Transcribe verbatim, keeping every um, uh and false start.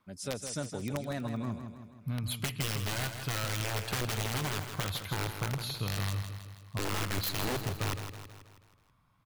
It's that simple. You don't land on the moon. And speaking of that, uh, you attended another press conference, uh, obviously local, but